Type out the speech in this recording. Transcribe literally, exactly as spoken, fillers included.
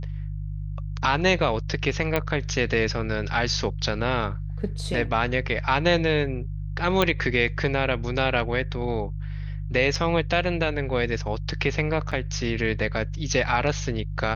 아내가 어떻게 생각할지에 대해서는 알 수 없잖아. 근데 그치. 만약에 아내는 아무리 그게 그 나라 문화라고 해도 내 성을 따른다는 거에 대해서 어떻게 생각할지를 내가 이제 알았으니까